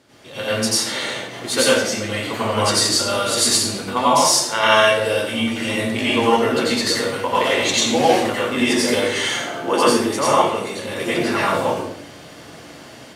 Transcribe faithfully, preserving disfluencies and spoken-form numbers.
And we've certainly seen many compromises uh, systems in the past, and uh, the U P N vulnerability discovered by H T Morgan a couple of years ago was an example of these things and how